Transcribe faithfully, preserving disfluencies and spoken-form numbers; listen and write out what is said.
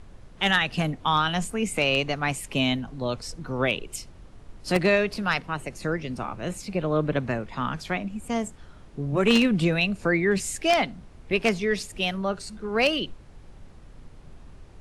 And I can honestly say that my skin looks great. So I go to my plastic surgeon's office to get a little bit of Botox, right? And he says, what are you doing for your skin? Because your skin looks great.